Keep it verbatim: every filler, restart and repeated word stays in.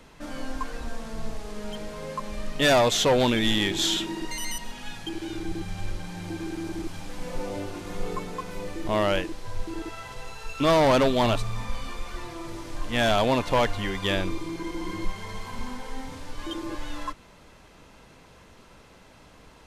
Yeah, I'll sell one of these. Alright. No, I don't want to... Yeah, I want to talk to you again.